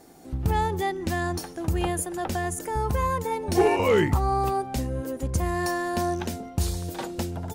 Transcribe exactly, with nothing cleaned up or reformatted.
Round and round, the wheels on the bus go round and round. Boy. All through the town.